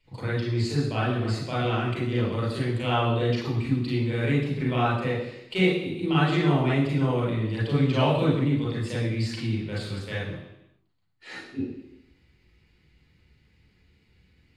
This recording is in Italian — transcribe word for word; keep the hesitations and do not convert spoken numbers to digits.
correggimi se sbaglio, ma si parla anche di elaborazione in cloud, edge computing, reti private, che immagino aumentino gli attori in gioco e quindi i potenziali rischi verso l'esterno.